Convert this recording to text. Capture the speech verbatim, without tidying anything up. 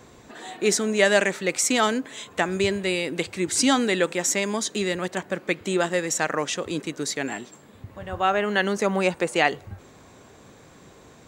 Es un día de reflexión, también de descripción de lo que hacemos y de nuestras perspectivas de desarrollo institucional. Bueno, va a haber un anuncio muy especial.